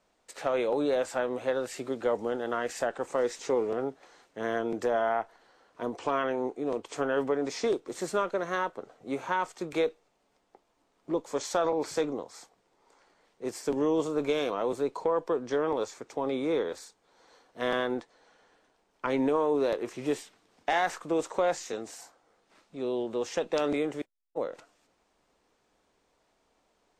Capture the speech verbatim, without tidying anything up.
Tell you, oh yes, I'm head of the secret government and I sacrifice children and uh, I'm planning, you know, to turn everybody into sheep. It's just not going to happen. You have to get, look for subtle signals. It's the rules of the game. I was a corporate journalist for twenty years, and I know that if you just ask those questions, you'll they'll shut down the interview somewhere.